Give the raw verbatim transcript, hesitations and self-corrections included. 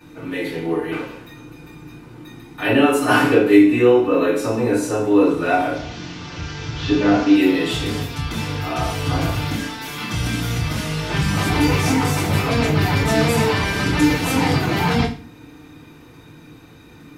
It makes me worried. I know it's not like a big deal, but like something as simple as that should not be an issue. Uh, I don't know.